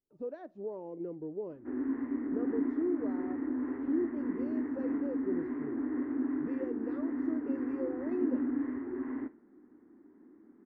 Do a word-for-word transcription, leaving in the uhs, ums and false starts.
So that's wrong, number one. Number two, Rob, Cuban did say this, and it's true. The announcer in the arena